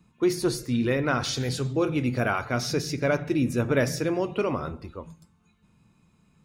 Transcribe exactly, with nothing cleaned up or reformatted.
Questo stile nasce nei sobborghi di Caracas e si caratterizza per essere molto romantico.